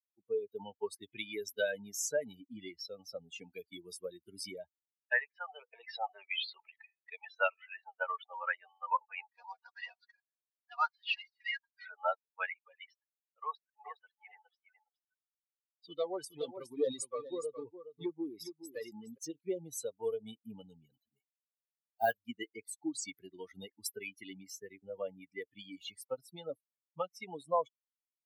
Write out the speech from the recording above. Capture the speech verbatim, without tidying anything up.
Поэтому после приезда они с Саней, или Сан Санычем, как его звали друзья, Александр Александрович Зубрик, комиссар железнодорожного районного военкомата Брянска, двадцать шесть лет, женат, волейболист, рост метр девяносто. С удовольствием прогулялись по городу, любуясь старинными церквями, соборами и монументами. От гида экскурсии, предложенной устроителями соревнований для приезжих спортсменов, Максим узнал,